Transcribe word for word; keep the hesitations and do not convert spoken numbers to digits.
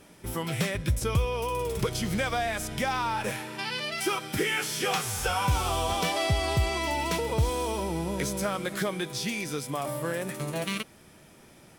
from head to toe, but you've never asked God to pierce your soul. It's time to come to Jesus, my friend.